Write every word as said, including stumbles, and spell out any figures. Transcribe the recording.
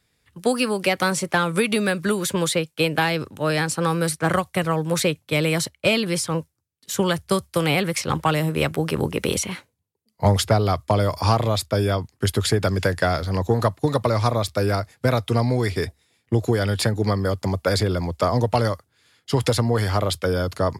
Boogie-woogia tanssitaan rhythm and blues-musiikkiin tai voidaan sanoa myös, että rock'n'roll-musiikki. Eli jos Elvis on sulle tuttu, niin Elviksellä on paljon hyviä boogie-woogie-biisejä. Onko tällä paljon harrastajia? Pystyykö siitä mitenkään sanoa, kuinka, kuinka paljon harrastajia verrattuna muihin? Lukuja nyt sen kummemmin ottamatta esille, mutta onko paljon suhteessa muihin harrastajia, jotka